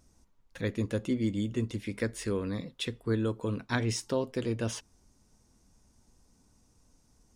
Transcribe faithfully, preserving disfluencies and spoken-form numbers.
Tra i tentativi di identificazione c'è quello con Aristotele da Samos.